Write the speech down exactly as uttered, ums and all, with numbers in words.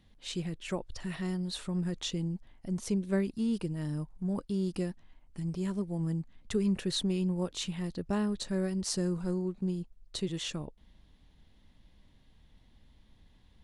She had dropped her hands from her chin and seemed very eager now, more eager than the other woman, to interest me in what she had about her and so hold me to the shop.